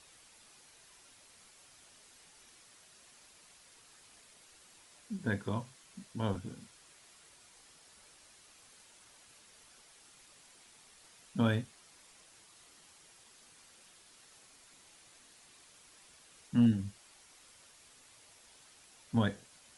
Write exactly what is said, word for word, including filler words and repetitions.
D'accord. Ouais, ouais. Ouais. Mmh. Ouais.